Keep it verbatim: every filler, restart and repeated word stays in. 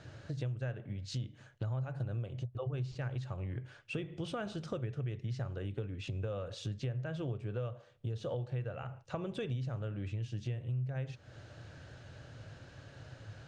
柬埔寨的雨季，然后它可能每天都会下一场雨，所以不算是特别特别理想的一个旅行的时间，但是我觉得也是 OK 的啦。他们最理想的旅行时间应该是